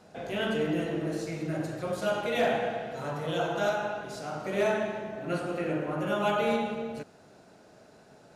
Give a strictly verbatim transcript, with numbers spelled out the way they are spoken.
ત્યાં જઈને એમણે સિંહના જખમ સાફ કર્યા, ઘા થયેલા હતા એ સાફ કર્યા, વનસ્પતિને પાંદડા વાટી